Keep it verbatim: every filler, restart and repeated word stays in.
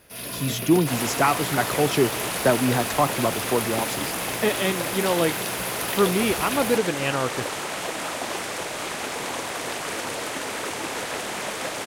he's doing, he's establishing that culture that we had talked about before the offseason. And, and, you know, like, for me, I'm a bit of an anarchist.